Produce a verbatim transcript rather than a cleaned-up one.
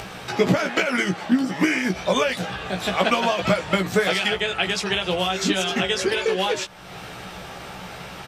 Because Pat Beverly used to be a Laker. I'm no longer Pat Beverly fan. I guess, I, guess, I guess we're gonna have to watch. Uh, I guess we're gonna have to watch.